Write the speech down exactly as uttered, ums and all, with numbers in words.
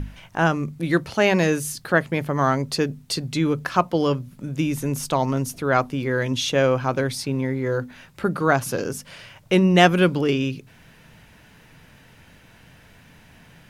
Um, your plan is, correct me if I'm wrong, to to do a couple of these installments throughout the year and show how their senior year progresses. Inevitably,